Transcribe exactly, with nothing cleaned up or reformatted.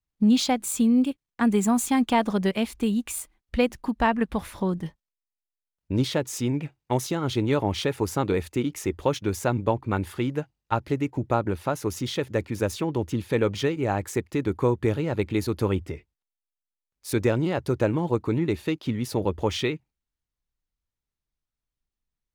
Nishad Singh, un des anciens cadres de F T X, plaide coupable pour fraude. Nishad Singh, ancien ingénieur en chef au sein de F T X et proche de Sam Bankman-Fried, a plaidé coupable face aux six chefs d'accusation dont il fait l'objet et a accepté de coopérer avec les autorités. Ce dernier a totalement reconnu les faits qui lui sont reprochés.